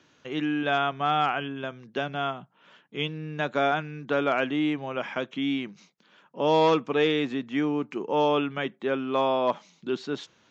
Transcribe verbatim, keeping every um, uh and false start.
إلا ما علمتنا إنك أنت العليم الحكيم. All praise is due to Almighty Allah, the sister